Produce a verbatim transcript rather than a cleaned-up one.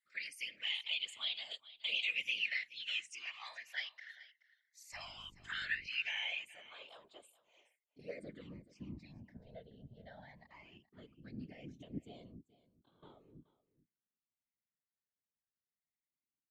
pretty soon, but I just wanted to, I mean, everything that you guys do, I'm always like so proud of you guys, and like I'm just, you guys are doing the changing community, you know, and I, like when you guys jumped in, um,